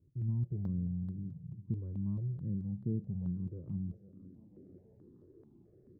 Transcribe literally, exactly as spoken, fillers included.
you know, to my to my mom and also to my other aunt.